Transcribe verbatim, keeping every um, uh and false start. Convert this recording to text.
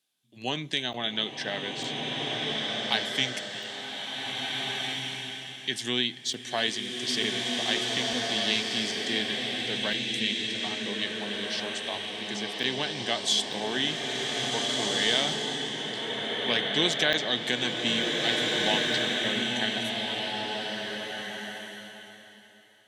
one thing I want to note, Travis, I think it's really surprising to say this, but I think that the Yankees did the right thing to not go get one of their shortstops, because if they went and got Story or Correa, like, those guys are going to be, I think, long-term kind of